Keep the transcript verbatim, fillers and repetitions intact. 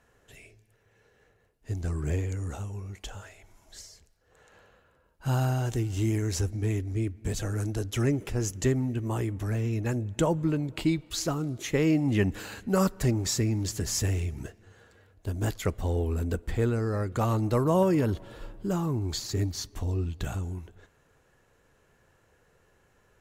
In the rare old times. Ah, the years have made me bitter, and the drink has dimmed my brain, and Dublin keeps on changing, nothing seems the same. The Metropole and the Pillar are gone, the Royal long since pulled down.